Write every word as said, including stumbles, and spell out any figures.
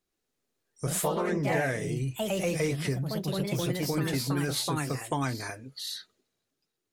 The following day, Aiken was appointed Minister for Finance.